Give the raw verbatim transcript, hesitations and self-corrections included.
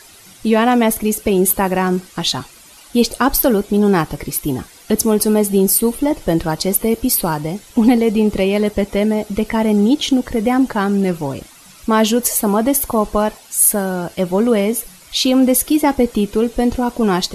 Ioana mi-a scris pe Instagram așa: ești absolut minunată, Cristina. Îți mulțumesc din suflet pentru aceste episoade, unele dintre ele pe teme de care nici nu credeam că am nevoie. Mă ajuți să mă descoper, să evoluez și îmi deschizi apetitul pentru a cunoaște